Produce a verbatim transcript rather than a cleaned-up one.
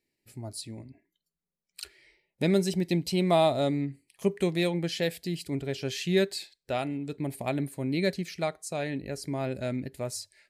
Informationen. Wenn man sich mit dem Thema ähm, Kryptowährung beschäftigt und recherchiert, dann wird man vor allem von Negativschlagzeilen erstmal ähm, etwas